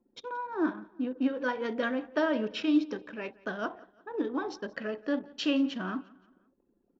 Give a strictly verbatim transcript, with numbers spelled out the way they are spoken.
Ah, you you like a director, you change the character. Once once the character change, huh?